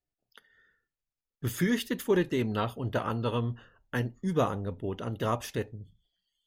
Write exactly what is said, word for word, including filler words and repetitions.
Befürchtet wurde demnach unter anderem ein Überangebot an Grabstätten.